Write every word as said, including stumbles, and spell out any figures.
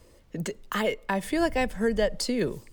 I, I feel like I've heard that too.